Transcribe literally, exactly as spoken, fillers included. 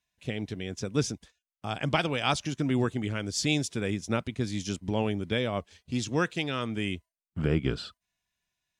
came to me and said, listen, uh, and by the way, Oscar's going to be working behind the scenes today. It's not because he's just blowing the day off. He's working on the Vegas.